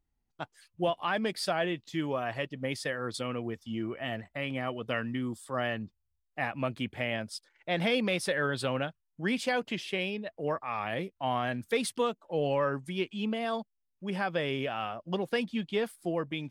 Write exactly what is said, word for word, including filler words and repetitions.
Well, I'm excited to uh, head to Mesa, Arizona with you and hang out with our new friend at Monkey Pants. And hey, Mesa, Arizona, reach out to Shane or I on Facebook or via email. We have a uh, little thank you gift for being